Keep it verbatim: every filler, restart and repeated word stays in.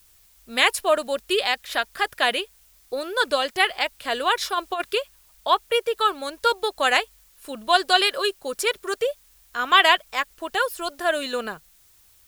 Match পরবর্তী এক সাক্ষাৎকারে অন্য দলটার এক খেলোয়াড় সম্পর্কে অপ্রীতিকর মন্তব্য করায় ফুটবল দলের ওই কোচের প্রতি আমার আর এক ফোঁটাও শ্রদ্ধা রইল না।